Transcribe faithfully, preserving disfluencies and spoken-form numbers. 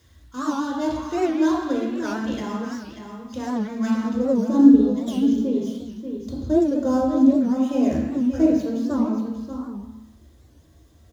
Ah, that's very lovely, cried the elves, gathering round little Sunbeam as she ceased, to place a garland in her hair and praise her song.